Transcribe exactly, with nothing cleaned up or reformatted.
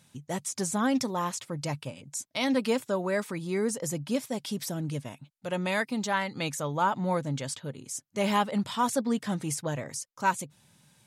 that's designed to last for decades. And a gift they'll wear for years is a gift that keeps on giving. But American Giant makes a lot more than just hoodies. They have impossibly comfy sweaters, classic